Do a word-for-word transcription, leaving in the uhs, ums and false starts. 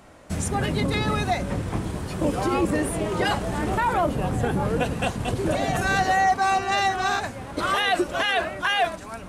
What did you do with it? Oh, Jesus. Carol! Lever, lever, lever! Out, out, out!